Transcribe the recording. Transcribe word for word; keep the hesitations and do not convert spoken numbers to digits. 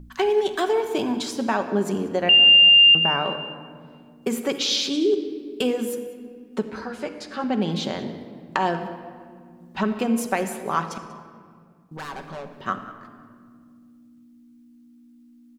I mean, the other thing just about Lizzie that I about is that she is the perfect combination of pumpkin spice latte, radical punk.